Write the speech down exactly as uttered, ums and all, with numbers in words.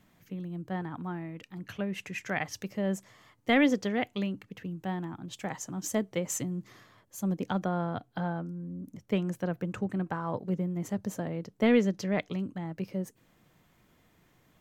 feeling in burnout mode and close to stress, because there is a direct link between burnout and stress. And I've said this in some of the other um, things that I've been talking about within this episode. There is a direct link there, because